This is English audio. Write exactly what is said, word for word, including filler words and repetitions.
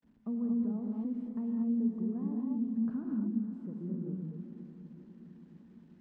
"Oh, Adolphus, I am so glad you've come," said Lily.